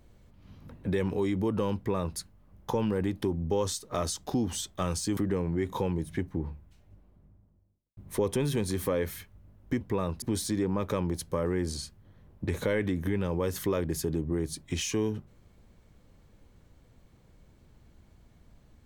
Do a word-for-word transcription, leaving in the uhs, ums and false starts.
dem oyibo don plant come ready to burst as coups and civil freedom wey come with people. For twenty twenty-five, people plant, people still dey mark am with parades. They carry the green and white flag they celebrate. It shows